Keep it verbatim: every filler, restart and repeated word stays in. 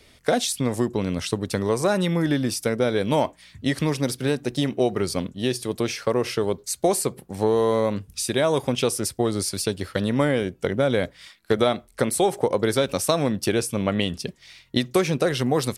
качественно выполнено, чтобы у тебя глаза не мылились и так далее, но их нужно распределять таким образом. Есть вот очень хороший вот способ, в сериалах он часто используется, в всяких аниме и так далее, когда концовку обрезать на самом интересном моменте. И точно так же можно